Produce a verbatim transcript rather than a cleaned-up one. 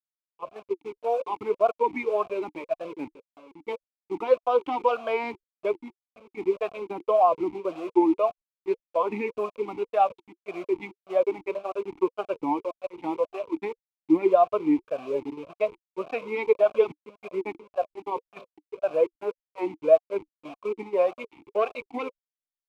अपने बच्चे को अपने वर्क को भी और ज़्यादा बेहतर नहीं कर सकता है। ठीक है, तो गाइस फर्स्ट ऑफ ऑल मैं जब भी की रीटेचिंग करता हूँ आप लोगों को यही बोलता हूँ कि बॉडी हेड टूल की मदद से आप इसकी रीटेचिंग किया करें करने वाला जो छोटा सा डॉट होता है निशान होता है उसे जो है यहाँ पर रीड कर लिया करिए। ठीक है, उससे ये है कि जब भी आप इसकी रीटेचिंग करते हैं तो आपकी रेडनेस एंड ब्लैकनेस बिल्कुल भी नहीं आएगी और इक्वल